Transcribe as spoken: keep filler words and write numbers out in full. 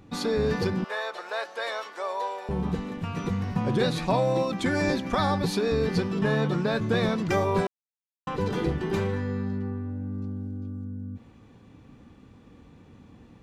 And never let them go. Just hold to his promises and never let them go.